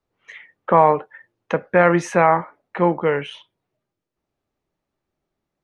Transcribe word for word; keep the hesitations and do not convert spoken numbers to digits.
called the Parisa Cougars.